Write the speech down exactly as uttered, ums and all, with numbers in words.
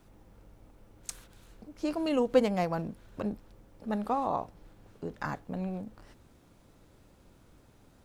พี่ก็ไม่รู้เป็นยังไงมันมันมันก็อึดอัดมัน